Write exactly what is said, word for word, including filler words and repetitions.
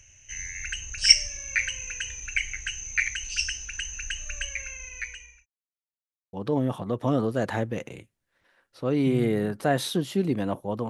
活动有好多朋友都在台北，所以在市区里面的活动